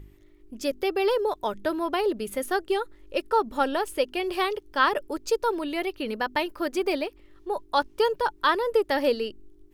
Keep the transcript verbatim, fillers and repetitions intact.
ଯେତେବେଳେ ମୋ ଅଟୋମୋବାଇଲ୍ ବିଶେଷଜ୍ଞ ଏକ ଭଲ ସେକେଣ୍ଡ୍ ହ୍ୟାଣ୍ଡ୍ କାର୍ ଉଚିତ ମୂଲ୍ୟରେ କିଣିବା ପାଇଁ ଖୋଜିଦେଲେ, ମୁଁ ଅତ୍ୟନ୍ତ ଆନନ୍ଦିତ ହେଲି।